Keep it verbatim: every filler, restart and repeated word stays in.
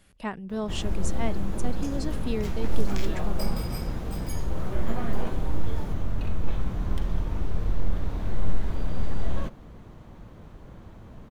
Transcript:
Captain Bill shook his head and said he was afeard they'd give me trouble.